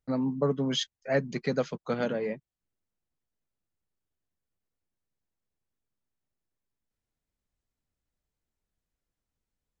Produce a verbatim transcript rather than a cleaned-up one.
انا برضو مش قد كده في القاهرة يعني.